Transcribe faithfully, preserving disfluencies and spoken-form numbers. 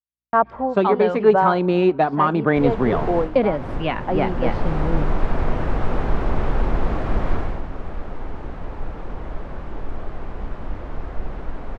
So you're basically telling me that mommy brain is real? It is, yeah, yeah, yeah.